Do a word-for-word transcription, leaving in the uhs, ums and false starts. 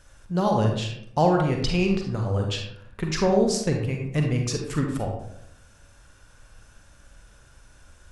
Knowledge, already attained knowledge, controls thinking and makes it fruitful.